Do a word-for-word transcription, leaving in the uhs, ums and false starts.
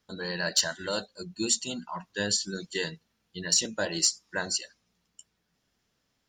Su nombre era Charlotte Augustine Hortense Le Jeune, y nació en París, Francia.